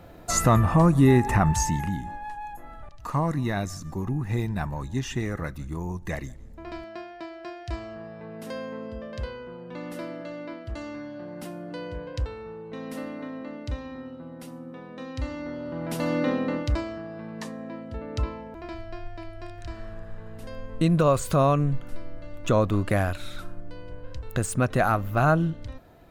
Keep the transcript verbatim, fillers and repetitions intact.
داستان‌های تمثیلی، کاری از گروه نمایش رادیو دری. این داستان جادوگر، قسمت اول،